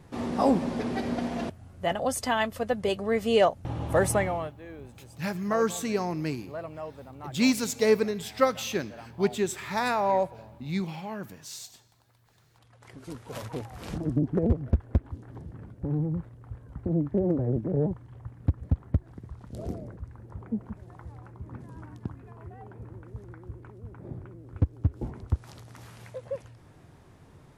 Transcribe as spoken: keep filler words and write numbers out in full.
Oh. Then it was time for the big reveal. First thing I want to do is just have mercy on me. Let them know that I'm not Jesus gave an instruction, which is how you harvest.